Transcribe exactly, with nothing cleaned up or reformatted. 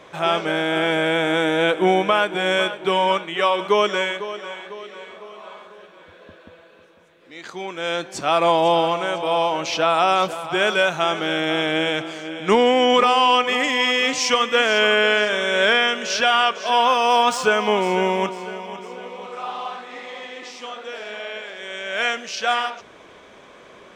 همه اومده دنیا گله میخونه ترانه با شف دل همه نورانی شده امشب آسمون نورانی شده امشب